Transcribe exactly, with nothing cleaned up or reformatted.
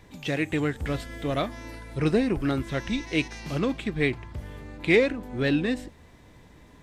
charitable trust द्वारा हृदय रुग्णांसाठी एक अनोखी भेट केअर वेलनेस